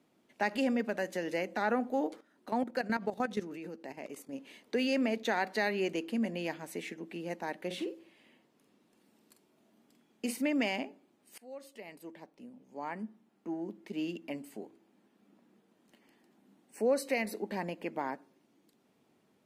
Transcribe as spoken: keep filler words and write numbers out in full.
ताकि हमें पता चल जाए। तारों को काउंट करना बहुत जरूरी होता है इसमें। तो ये मैं चार चार, ये देखें मैंने यहां से शुरू की है तारकशी। इसमें मैं फोर स्ट्रैंड्स उठाती हूँ, one two three and four. Four strands उठाने के बाद